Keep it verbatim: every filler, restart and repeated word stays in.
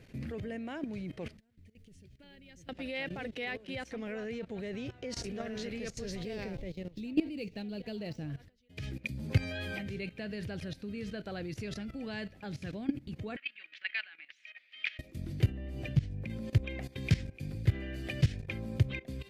un problema molt important. M'agradaria saber per què aquí... El que m'agradaria poder dir és doncs aquesta gent que netegen. Línia directa amb l'alcaldessa. En directe des dels estudis de Televisió Sant Cugat, el segon i quart dilluns de cada mes.